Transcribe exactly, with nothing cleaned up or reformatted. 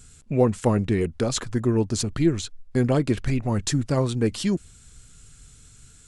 One fine day at dusk, the girl disappears, and I get paid my two thousand A Q.